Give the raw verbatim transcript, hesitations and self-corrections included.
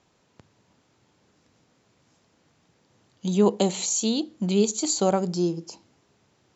ю эф си двести сорок девять